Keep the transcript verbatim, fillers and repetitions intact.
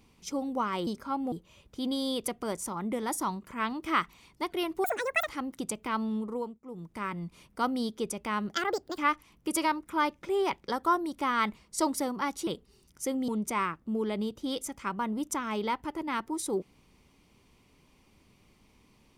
ช่วงวัยมีข้อมูลที่นี่จะเปิดสอนเดือนละสองครั้งค่ะนักเรียนผู้สูงอายุก็จะทำกิจกรรมรวมกลุ่มกันก็มีกิจกรรมแอโรบิกนะคะกิจกรรมคลายเครียดแล้วก็มีการส่งเสริมอาชีพซึ่งมีมูลจากมูลนิธิสถาบันวิจัยและพัฒนาผู้สูง